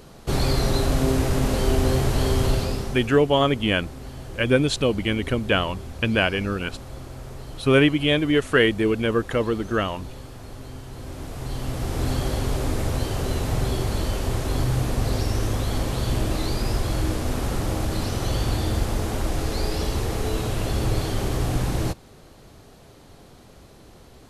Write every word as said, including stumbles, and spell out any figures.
They drove on again, and then the snow began to come down, and that in earnest, so that he began to be afraid they would never cover the ground.